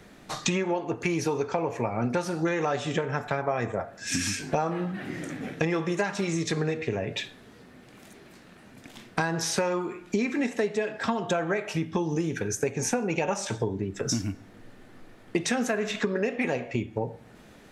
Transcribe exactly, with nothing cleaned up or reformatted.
do you want the peas or the cauliflower, and doesn't realise you don't have to have either. Mm-hmm. um, and you'll be that easy to manipulate. And so even if they don't, can't directly pull levers, they can certainly get us to pull levers. Mm-hmm. It turns out if you can manipulate people,